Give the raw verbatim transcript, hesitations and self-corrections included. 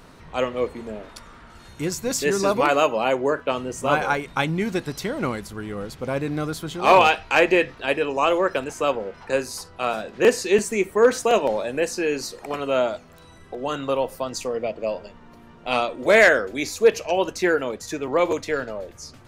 I don't know if you know. Is this, this your level? This is my level. I worked on this level. I, I, I knew that the Tyrannoids were yours, but I didn't know this was your level. Oh, I, I did I did a lot of work on this level, because uh, this is the first level, and this is one of the one little fun story about development, uh, where we switch all the Tyrannoids to the Robo-Tyrannoids.